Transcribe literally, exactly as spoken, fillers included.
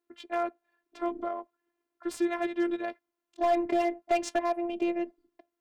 Reaching out, Tombo. Christina, how you doing today? I'm good. Thanks for having me, David.